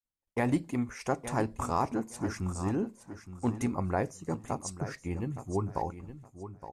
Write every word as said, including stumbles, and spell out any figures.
Er liegt im Stadtteil Pradl zwischen Sill und den am Leipziger Platz bestehenden Wohnbauten.